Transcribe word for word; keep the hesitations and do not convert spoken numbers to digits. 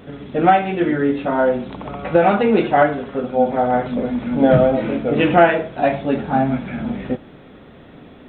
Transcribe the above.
It might need to be recharged. Because I don't think we charged it for the whole time, actually. No, I don't think so. We should try actually time it.